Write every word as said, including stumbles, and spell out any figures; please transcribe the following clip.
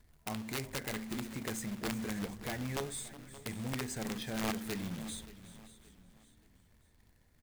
Aunque esta característica se encuentra en los cánidos, es muy desarrollada en los felinos.